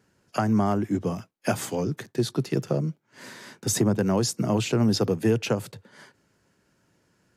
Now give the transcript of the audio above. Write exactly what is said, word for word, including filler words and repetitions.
einmal über Erfolg diskutiert haben. Das Thema der neuesten Ausstellung ist aber Wirtschaft